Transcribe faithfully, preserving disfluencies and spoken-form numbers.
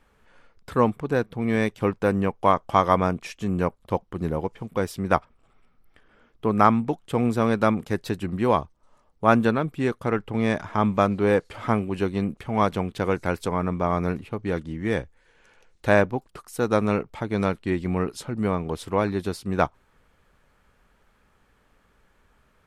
트럼프 대통령의 결단력과 과감한 추진력 덕분이라고 평가했습니다. 또 남북 정상회담 개최 준비와 완전한 비핵화를 통해 한반도의 항구적인 평화 정착을 달성하는 방안을 협의하기 위해 대북 특사단을 파견할 계획임을 설명한 것으로 알려졌습니다.